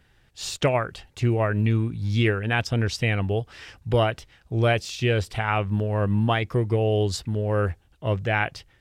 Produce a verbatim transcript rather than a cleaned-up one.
start to our new year, and that's understandable, but let's just have more micro goals, more of that